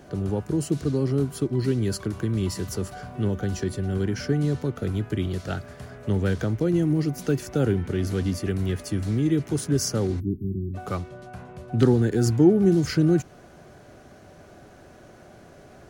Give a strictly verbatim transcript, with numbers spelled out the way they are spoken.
Этому вопросу продолжаются уже несколько месяцев, но окончательного решения пока не принято. Новая компания может стать вторым производителем нефти в мире после Сауди Арамко. Дроны эс бэ у минувшей ночью